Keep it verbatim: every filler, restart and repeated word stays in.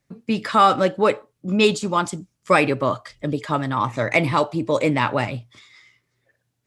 become, like, what made you want to write a book and become an author and help people in that way?